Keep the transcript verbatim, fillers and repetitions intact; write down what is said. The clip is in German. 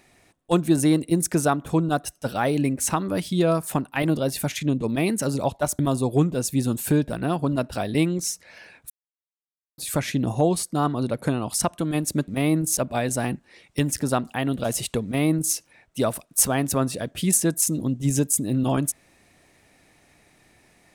Und wir sehen insgesamt hundertdrei Links haben wir hier von einunddreißig verschiedenen Domains. Also auch das immer so rund ist wie so ein Filter, ne? hundertdrei Links, verschiedene Hostnamen, also da können dann auch Subdomains mit Mains dabei sein. Insgesamt einunddreißig Domains, die auf zweiundzwanzig I Ps sitzen und die sitzen in neunzehn